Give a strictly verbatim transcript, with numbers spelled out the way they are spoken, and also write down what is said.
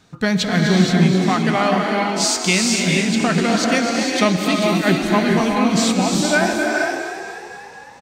bench, I'm going to need crocodile skin. I think it's crocodile skin. So I'm thinking I probably want to go to the swamp for that.